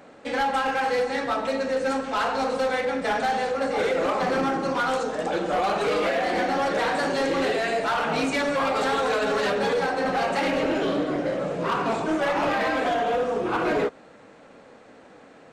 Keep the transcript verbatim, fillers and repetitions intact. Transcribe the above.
ఇక్కడ పార్క్ చేస్తే పబ్లిక్ చేసిన పార్క్ లో కూర్చోబెట్టడం జెండా లేకుండా మనకు ఛాన్సెస్ లేకుండా డీసీఎం